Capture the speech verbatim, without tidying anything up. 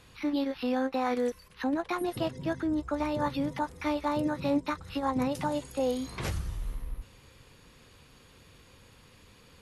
すぎる仕様である。そのため結局ニコライは重特化以外の選択肢はないと言っていい。